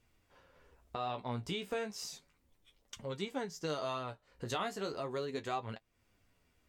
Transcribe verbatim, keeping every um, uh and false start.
Um, on defense, on defense, the uh, the Giants did a, a really good job on